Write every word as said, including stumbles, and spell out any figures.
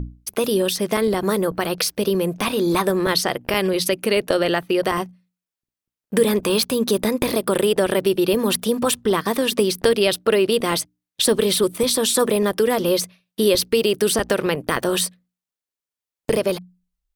Misterio se dan la mano para experimentar el lado más arcano y secreto de la ciudad. Durante este inquietante recorrido reviviremos tiempos plagados de historias prohibidas sobre sucesos sobrenaturales y espíritus atormentados. Revela